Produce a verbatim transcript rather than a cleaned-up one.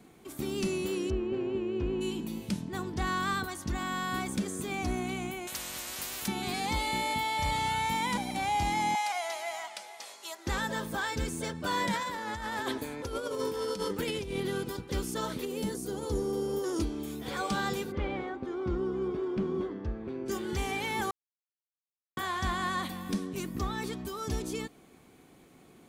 Enfim, não dá mais pra esquecer. E nada vai nos separar. O brilho do teu sorriso é o alimento do meu ar. E pode tudo te